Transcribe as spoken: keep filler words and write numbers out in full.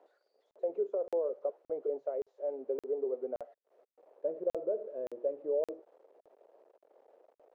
Thank you, sir, for coming to Insights and delivering the webinar. Thank you, Albert, and thank you all